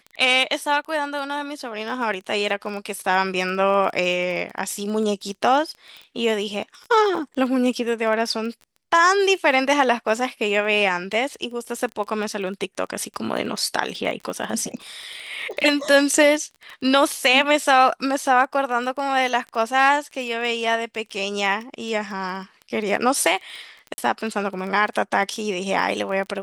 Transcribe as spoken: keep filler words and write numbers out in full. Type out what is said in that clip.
Eh, estaba cuidando a uno de mis sobrinos ahorita y era como que estaban viendo eh, así muñequitos y yo dije, ah, los muñequitos de ahora son tan diferentes a las cosas que yo veía antes y justo hace poco me salió un TikTok así como de nostalgia y cosas así. Entonces, no sé, me estaba, me estaba acordando como de las cosas que yo veía de pequeña y ajá, quería, no sé, estaba pensando como en Art Attack y dije, ay, le voy a preguntar